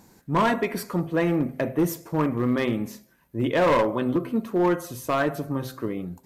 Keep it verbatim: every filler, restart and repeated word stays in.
My biggest complaint at this point remains the error when looking towards the sides of my screen.